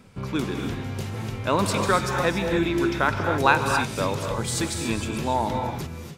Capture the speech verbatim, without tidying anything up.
Included. L M C Truck's heavy-duty retractable lap seat belts are sixty inches long.